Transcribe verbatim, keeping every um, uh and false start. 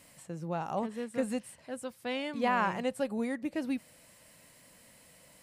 as well. Because it's, it's a family. Yeah. And it's like weird because we